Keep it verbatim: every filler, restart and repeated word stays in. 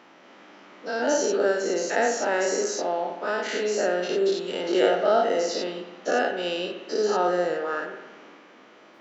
Number sequence is S five six four one three seven two E and date of birth is twenty third May two thousand and one.